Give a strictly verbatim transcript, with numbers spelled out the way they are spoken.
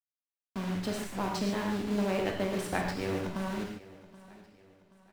Um, just watching them and the way that they respect you. Um,